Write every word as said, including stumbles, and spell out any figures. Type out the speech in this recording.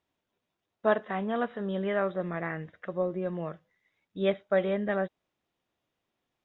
Pertany a la família dels amarants, que vol dir amor, i és parent de les llamàntades.